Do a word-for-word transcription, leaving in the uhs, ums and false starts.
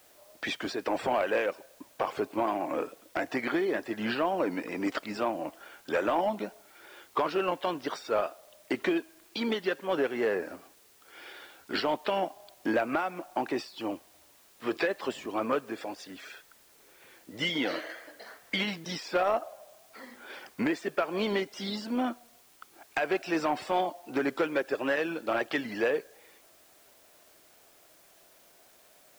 puisque cet enfant a l'air parfaitement euh, intégré, intelligent et, et maîtrisant la langue, quand je l'entends dire ça, et que, immédiatement derrière, j'entends la M A M en question, peut-être sur un mode défensif, dire « il dit ça, mais c'est par mimétisme avec les enfants de l'école maternelle dans laquelle il est »,